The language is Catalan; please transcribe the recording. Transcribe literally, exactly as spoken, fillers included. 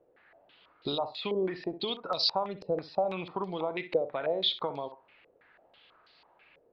La sol·licitud es fa mitjançant un formulari que apareix com a